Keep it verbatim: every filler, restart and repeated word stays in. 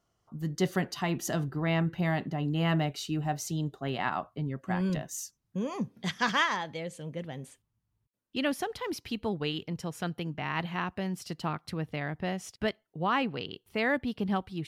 the different types of grandparent dynamics you have seen play out in your practice? Mm. Mm. There's some good ones. You know, sometimes people wait until something bad happens to talk to a therapist, but why wait? Therapy can help you